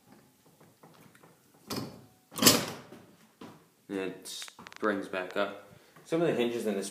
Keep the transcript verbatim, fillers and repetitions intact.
And it springs back up. Some of the hinges in this